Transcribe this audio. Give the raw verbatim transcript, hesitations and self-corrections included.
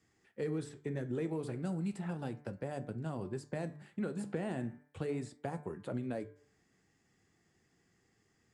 It was in the label was like, no, we need to have like the band, but no, this band, you know, this band plays backwards. I mean, like